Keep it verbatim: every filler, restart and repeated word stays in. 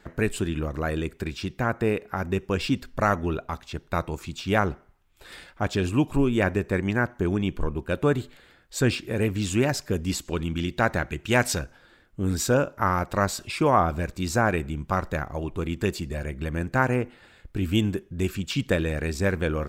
prețurilor la electricitate a depășit pragul acceptat oficial. Acest lucru i-a determinat pe unii producători să-și revizuiască disponibilitatea pe piață, însă a atras și o avertizare din partea autorității de reglementare privind deficitele rezervelor